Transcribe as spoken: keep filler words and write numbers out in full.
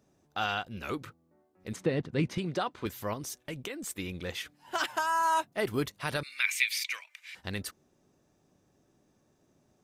Uh, nope. Instead, they teamed up with France against the English. Ha ha! Edward had a massive strop, and in